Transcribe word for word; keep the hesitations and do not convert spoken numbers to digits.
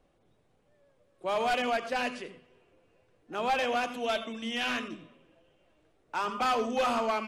kwa wale wachache na wale watu wa duniani ambao huwa hawa